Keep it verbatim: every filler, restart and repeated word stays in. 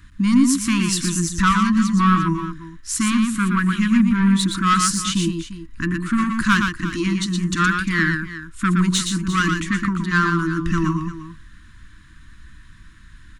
Min's face was as pallid as marble, save for one heavy bruise across the cheek and a cruel cut at the edge of the dark hair from which the blood trickled down on the pillow.